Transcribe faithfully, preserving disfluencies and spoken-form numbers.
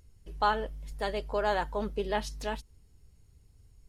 La nave principal está decorada con pilastras.